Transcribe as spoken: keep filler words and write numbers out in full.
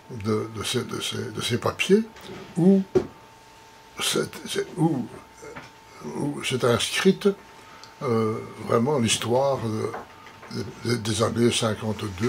de, de, ces, de, ces, de ces papiers où c'est où, où inscrite euh, vraiment l'histoire de, de, des années cinquante-deux.